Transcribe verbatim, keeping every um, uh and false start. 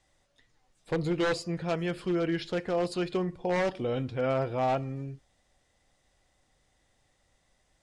Von Südosten kam hier früher die Strecke aus Richtung Portland heran.